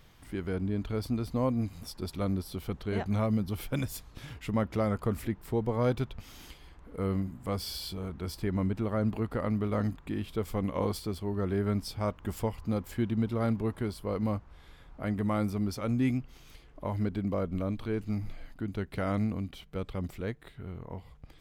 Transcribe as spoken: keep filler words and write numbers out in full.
Wir werden die Interessen des Nordens des Landes zu vertreten ja. haben. Insofern ist schon mal ein kleiner Konflikt vorbereitet. Ähm, was äh, das Thema Mittelrheinbrücke anbelangt, gehe ich davon aus, dass Roger Lewens hart gefochten hat für die Mittelrheinbrücke. Es war immer ein gemeinsames Anliegen, auch mit den beiden Landräten Günther Kern und Bertram Fleck, äh, auch